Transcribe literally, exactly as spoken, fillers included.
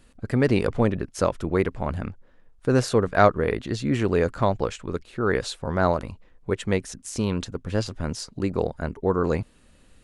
A committee appointed itself to wait upon him, for this sort of outrage is usually accomplished with a curious formality, which makes it seem to the participants legal and orderly.